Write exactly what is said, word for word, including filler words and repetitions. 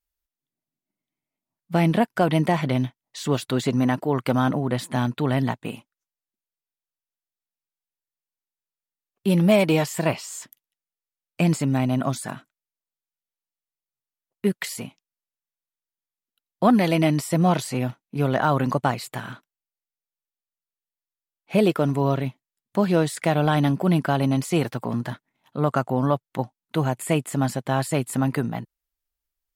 Vain rakkauden tähden suostuisin minä kulkemaan uudestaan tulen läpi. In medias res. Ensimmäinen osa. Yksi. Onnellinen se morsio, jolle aurinko paistaa. Heliconvuori, Pohjois-Carolinan kuninkaallinen siirtokunta, lokakuun loppu tuhatseitsemänsataaseitsemänkymmentä.